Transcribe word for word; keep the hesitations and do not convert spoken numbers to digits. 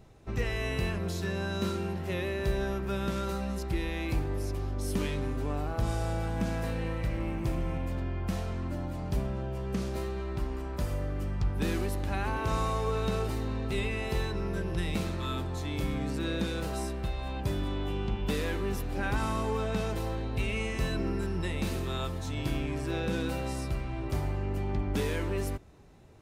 Redemption, heaven's gates swing wide. There is power in the name of Jesus. There is power in the name of Jesus. There is